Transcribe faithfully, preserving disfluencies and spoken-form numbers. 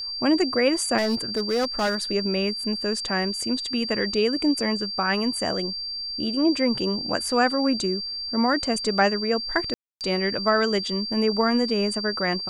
One of the greatest signs of the real progress we have made since those times seems to be that our daily concerns of buying and selling, eating and drinking, whatsoever we do, are more tested by the real practical standard of our religion than they were in the days of our grandfathers.